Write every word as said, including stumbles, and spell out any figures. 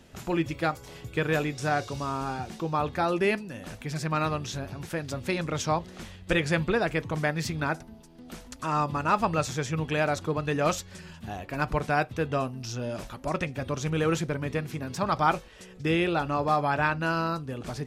política que realitza com a, com a alcalde. Aquesta setmana doncs, en, fe, ens en fèiem ressò, per exemple, d'aquest conveni signat amb ANAF, amb l'Associació Nuclear Ascó Vandellòs, eh, que han aportat, doncs, eh, que aporten catorze mil euros i permeten finançar una part de la nova barana del passeig